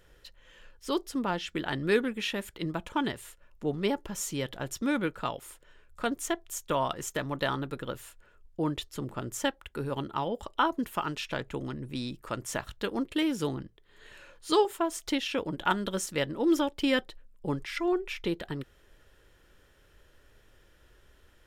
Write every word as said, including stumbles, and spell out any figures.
So zum Beispiel ein Möbelgeschäft in Bad Honnef, wo mehr passiert als Möbelkauf. Konzeptstore ist der moderne Begriff. Und zum Konzept gehören auch Abendveranstaltungen wie Konzerte und Lesungen. Sofas, Tische und anderes werden umsortiert und schon steht ein